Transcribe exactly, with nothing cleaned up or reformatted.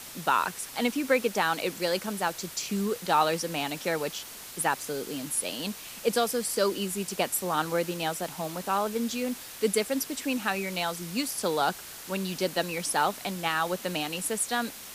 box. And if you break it down, it really comes out to two dollars a manicure, which is absolutely insane. It's also so easy to get salon-worthy nails at home with Olive and June. The difference between how your nails used to look when you did them yourself and now with the Mani system